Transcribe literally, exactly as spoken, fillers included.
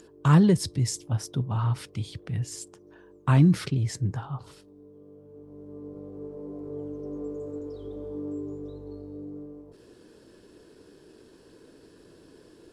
alles bist, was du wahrhaftig bist, einfließen darf.